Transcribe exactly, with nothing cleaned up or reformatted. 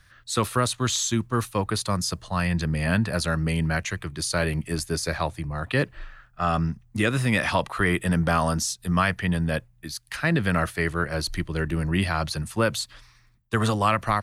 So for us, we're super focused on supply and demand as our main metric of deciding, is this a healthy market? Um, the other thing that helped create an imbalance, in my opinion, that is kind of in our favor as people that are doing rehabs and flips, there was a lot of property